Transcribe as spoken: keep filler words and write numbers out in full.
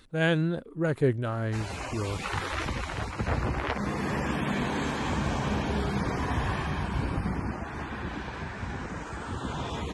then recognize your shape.